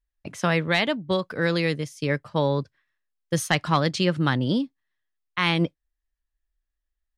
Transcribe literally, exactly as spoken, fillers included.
So I read a book earlier this year called The Psychology of Money. And